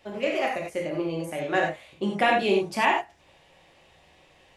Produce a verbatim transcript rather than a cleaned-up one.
Podría esperar hasta que se termine esa llamada. En cambio, en chat